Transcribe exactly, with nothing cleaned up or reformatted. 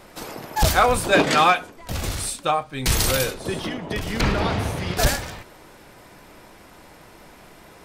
How is that not stopping the res? Did you did you not see that?